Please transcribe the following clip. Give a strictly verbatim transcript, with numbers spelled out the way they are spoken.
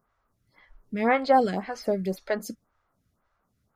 Mariangela has served as principal